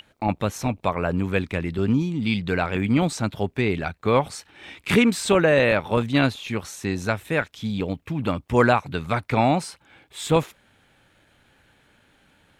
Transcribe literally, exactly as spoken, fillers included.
en passant par la Nouvelle-Calédonie, l'île de la Réunion, Saint-Tropez et la Corse. Crime solaire revient sur ces affaires qui ont tout d'un polar de vacances, sauf